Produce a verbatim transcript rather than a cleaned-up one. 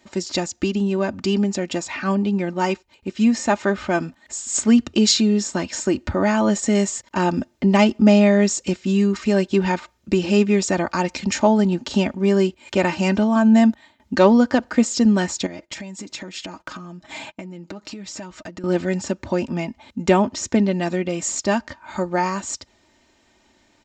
if it's just beating you up, demons are just hounding your life. If you suffer from sleep issues like sleep paralysis, um, nightmares, if you feel like you have behaviors that are out of control and you can't really get a handle on them, go look up Kristen Lester at transit church dot com and then book yourself a deliverance appointment. Don't spend another day stuck, harassed,